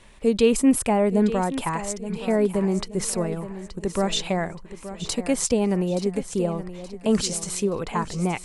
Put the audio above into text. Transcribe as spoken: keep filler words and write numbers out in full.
Who Jason scattered them broadcast and harried them into the soil with a brush harrow, and took his stand on the edge of the field, anxious to see what would happen next.